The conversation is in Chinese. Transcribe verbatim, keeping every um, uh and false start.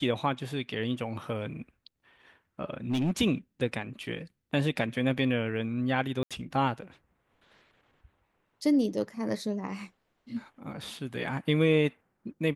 的话，就是给人一种很呃宁静的感觉，但是感觉那边的人压力都挺大的。这你都看得出来？啊、是的呀，因为那